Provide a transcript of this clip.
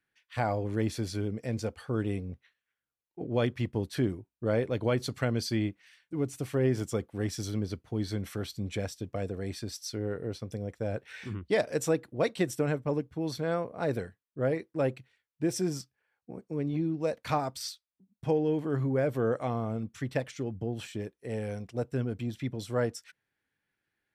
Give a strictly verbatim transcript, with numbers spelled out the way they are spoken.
how racism ends up hurting white people too, right? Like white supremacy, what's the phrase? It's like racism is a poison first ingested by the racists or, or something like that. Mm-hmm. Yeah, it's like white kids don't have public pools now either, right? Like this is when you let cops pull over whoever on pretextual bullshit and let them abuse people's rights.